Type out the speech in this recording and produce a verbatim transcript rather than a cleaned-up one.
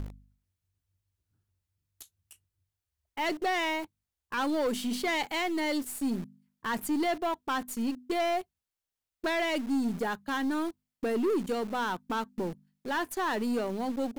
Ẹgbẹ́ àwọn òṣìṣẹ́ N L C àti Labour Party gbé pẹ́rẹ́gì ìjà kaná pẹ̀lú ìjọba àpapọ̀ látàrí ọ̀wọ́ngógó